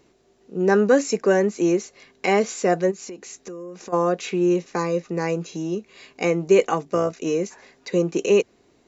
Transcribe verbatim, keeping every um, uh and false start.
Number sequence IS S seven six two four three five nine T and Date of birth IS twenty eight